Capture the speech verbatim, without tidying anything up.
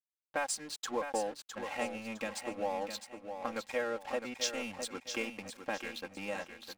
Fastened to a bolt and hanging against the walls hung a pair of heavy chains with gaping fetters at the ends.